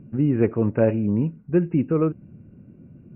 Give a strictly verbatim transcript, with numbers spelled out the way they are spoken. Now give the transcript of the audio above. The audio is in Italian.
Vise Contarini del titolo